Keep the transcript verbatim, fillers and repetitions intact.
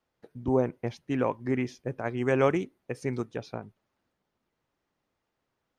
duen estilo gris eta gibel hori ezin dut jasan.